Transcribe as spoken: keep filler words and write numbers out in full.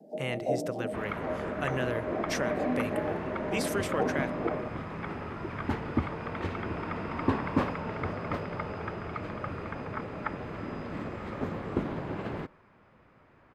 and his delivery. Another track banger. These first four tracks.